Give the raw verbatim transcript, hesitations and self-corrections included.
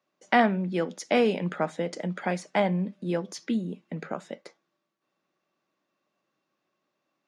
M yields A in profit and price N yields B in profit.